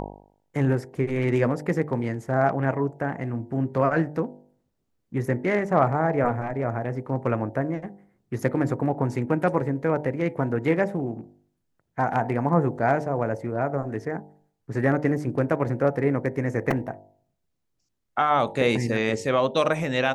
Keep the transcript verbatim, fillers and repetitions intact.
en los que digamos que se comienza una ruta en un punto alto y usted empieza a bajar y a bajar y a bajar así como por la montaña y usted comenzó como con cincuenta por ciento de batería y cuando llega a su, a, a, digamos a su casa o a la ciudad o donde sea, usted ya no tiene cincuenta por ciento de batería, sino que tiene setenta. Ah, ok, se, Imagínate. se va autorregenerando